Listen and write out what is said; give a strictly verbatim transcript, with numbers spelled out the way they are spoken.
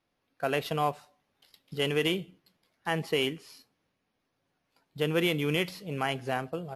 collection of January and sales, January in units in my example,